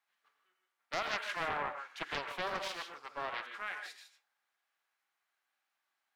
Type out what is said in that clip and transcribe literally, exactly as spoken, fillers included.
Not an extra hour to build fellowship with the body of Christ.